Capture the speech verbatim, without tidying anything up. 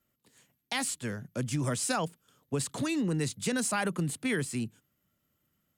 Esther, a Jew herself, was queen when this genocidal conspiracy